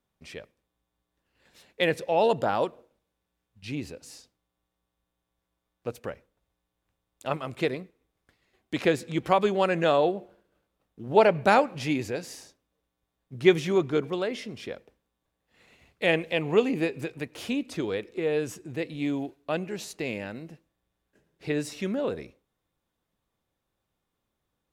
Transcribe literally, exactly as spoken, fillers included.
relationship. And it's all about Jesus. Let's pray. I'm, I'm kidding, because you probably want to know what about Jesus gives you a good relationship. And, and really the, the, the key to it is that you understand his humility.